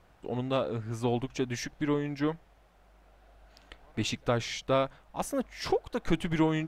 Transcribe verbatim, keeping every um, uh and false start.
Onun da hızı oldukça düşük bir oyuncu. Beşiktaş'ta aslında çok da kötü bir oyuncu